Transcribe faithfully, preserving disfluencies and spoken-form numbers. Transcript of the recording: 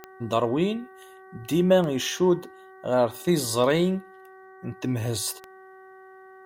Darwin dima icudd ɣer tiẓri n temhezt.